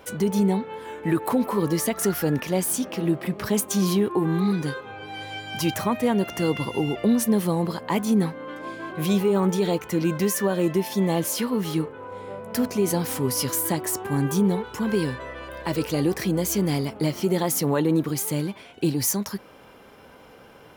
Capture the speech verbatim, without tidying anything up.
de Dinan, le concours de saxophone classique le plus prestigieux au monde. Du trente et un octobre au onze novembre à Dinan. Vivez en direct les deux soirées de finale sur Ovio. Toutes les infos sur sax point dinan point b e. Avec la Loterie Nationale, la Fédération Wallonie-Bruxelles et le Centre